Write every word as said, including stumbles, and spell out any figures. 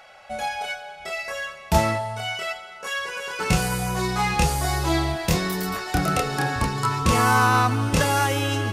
ยามใด